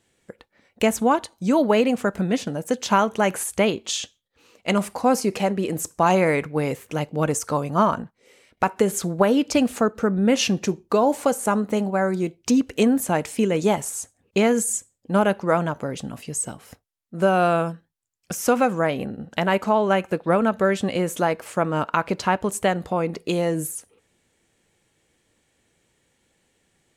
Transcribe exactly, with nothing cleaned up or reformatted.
Guess what? You're waiting for permission. That's a childlike stage. And of course, you can be inspired with like what is going on. But this waiting for permission to go for something where you deep inside feel a yes is not a grown-up version of yourself. The sovereign, and I call like the grown-up version is like from an archetypal standpoint is